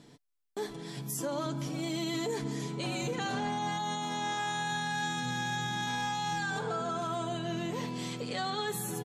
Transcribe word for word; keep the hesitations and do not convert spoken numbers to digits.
talking, you're, you're